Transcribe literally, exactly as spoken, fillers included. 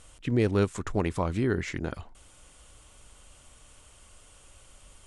You may live for twenty-five years, you know.